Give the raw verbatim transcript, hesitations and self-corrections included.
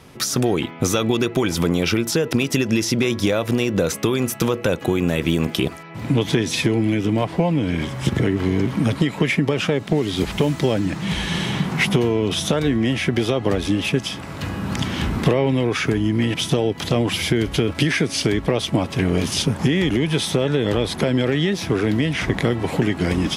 свой. За годы пользования жильцы отметили для себя явные достоинства такой новинки. Вот эти умные домофоны, как бы, от них очень большая польза в том плане, что стали меньше безобразничать. Правонарушений меньше стало, потому что все это пишется и просматривается. И люди стали, раз камеры есть, уже меньше как бы хулиганить.